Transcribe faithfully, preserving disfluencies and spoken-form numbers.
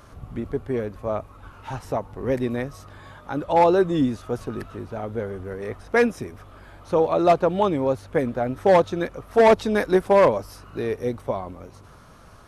be prepared for HACCP readiness, and all of these facilities are very, very expensive. So a lot of money was spent, and fortunate, fortunately for us, the egg farmers,